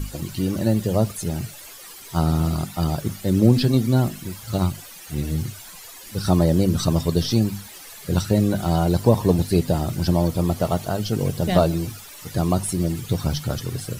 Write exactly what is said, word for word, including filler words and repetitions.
כי אם אין אינטראקציה, האמון שנבנה נקרא בכמה ימים, בכמה חודשים, ולכן הלקוח לא מוציא את, כמו שאמרנו, את המטרת על שלו, את ה-value, את המקסימום בתוך ההשקעה שלו בסדר.